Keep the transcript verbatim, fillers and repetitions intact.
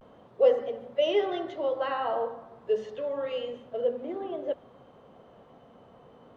was in failing to allow the stories of the millions of